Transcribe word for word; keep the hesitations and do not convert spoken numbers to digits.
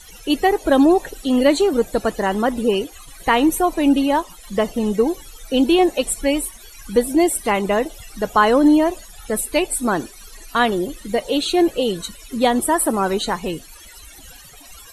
इतर प्रमुख इंग्रजी वृत्तपत्रांमध्ये times of India, the Hindu, Indian express, business standard, the pioneer, the statesman आणि द एशियन एज यांचा समावेश आहे.